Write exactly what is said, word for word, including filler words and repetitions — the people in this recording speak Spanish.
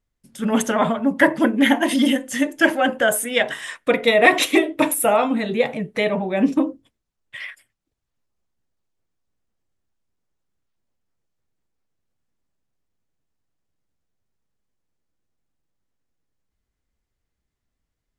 Tú no has trabajado nunca con nadie, esto es fantasía, porque era que pasábamos el día entero jugando.